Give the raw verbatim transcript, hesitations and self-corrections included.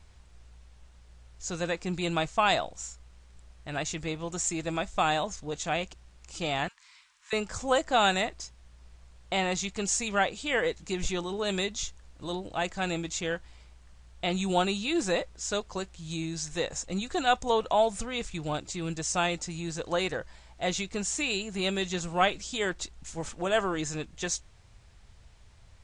so that it can be in my files. And I should be able to see it in my files, which I can. Then click on it, and as you can see right here, it gives you a little image, a little icon image here, and you want to use it, so click Use This. And you can upload all three if you want to and decide to use it later. As you can see, the image is right here. To, for whatever reason, it just